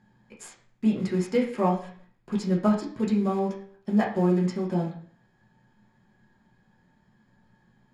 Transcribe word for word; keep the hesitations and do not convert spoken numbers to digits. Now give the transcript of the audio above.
It's beaten to a stiff froth, put in a buttered pudding mould and let boil until done.